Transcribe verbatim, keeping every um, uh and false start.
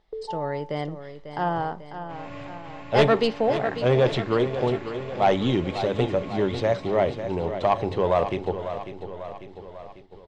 story than uh, uh, ever before. I think that's a great point by you, because I think that you're exactly right. You know, talking to a lot of people.